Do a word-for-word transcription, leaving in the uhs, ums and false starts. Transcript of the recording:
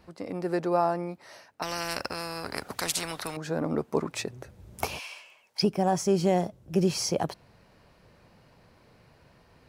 individuální, ale uh, každému to můžu jenom doporučit. Říkala si, že když si